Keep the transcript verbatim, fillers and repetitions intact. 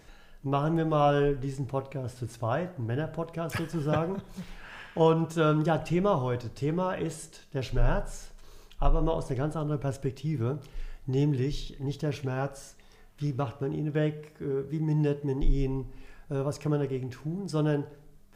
machen wir mal diesen Podcast zu zweit, einen Männer-Podcast sozusagen. Und ähm, ja, Thema heute. Thema ist der Schmerz, aber mal aus einer ganz anderen Perspektive. Nämlich nicht der Schmerz, wie macht man ihn weg, wie mindert man ihn, was kann man dagegen tun, sondern